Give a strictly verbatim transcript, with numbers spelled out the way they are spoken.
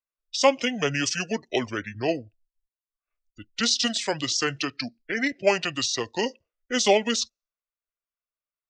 something many of you would already know. The distance from the center to any point in the circle is always